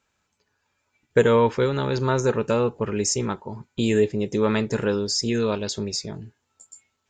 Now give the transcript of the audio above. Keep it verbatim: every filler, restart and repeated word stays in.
Pero fue una vez más derrotado por Lisímaco y definitivamente reducido a la sumisión.